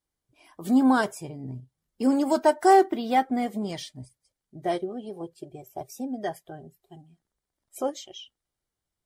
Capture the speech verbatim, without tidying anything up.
внимательный, и у него такая приятная внешность. Дарю его тебе со всеми достоинствами. Слышишь?